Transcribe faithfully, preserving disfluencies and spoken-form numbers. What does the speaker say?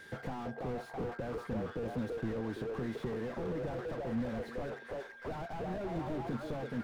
Tom, Chris, the best in the business. We always appreciate it. Only got a couple minutes, but I, I know you do consulting